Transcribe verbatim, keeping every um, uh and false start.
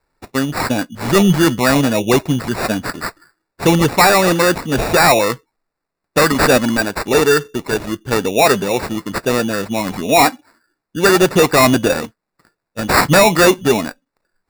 Spring scent zings your brain and awakens your senses. So when you finally emerge from the shower, thirty-seven minutes later, because you paid the water bill so you can stay in there as long as you want, you're ready to take on the day. And smell great doing it.